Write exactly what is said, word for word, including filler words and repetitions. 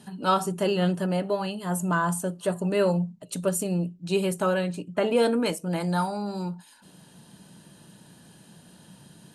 Nossa, italiano também é bom, hein? As massas, tu já comeu? Tipo assim, de restaurante italiano mesmo, né? Não.